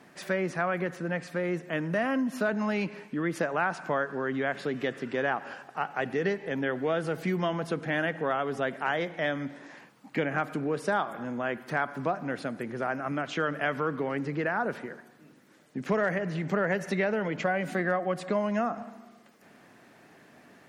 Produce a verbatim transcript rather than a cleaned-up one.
phase, how I get to the next phase, and then suddenly you reach that last part where you actually get to get out. I, I did it, and there was a few moments of panic where I was like, I am going to have to wuss out and then like tap the button or something because I'm not sure I'm ever going to get out of here. We put our heads, you put our heads together and we try and figure out what's going on.